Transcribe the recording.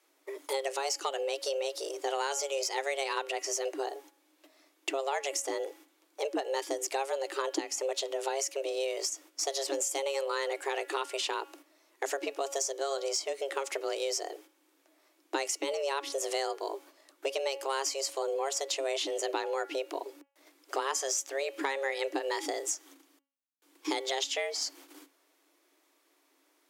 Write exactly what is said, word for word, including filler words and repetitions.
and a device called a Makey Makey that allows you to use everyday objects as input. To a large extent, input methods govern the context in which a device can be used, such as when standing in line at a crowded coffee shop, or for people with disabilities who can comfortably use it. By expanding the options available, we can make glass useful in more situations and by more people. Glass has three primary input methods: head gestures,